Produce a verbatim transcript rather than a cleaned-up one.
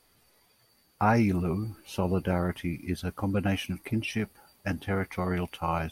Ayllu solidarity is a combination of kinship and territorial ties.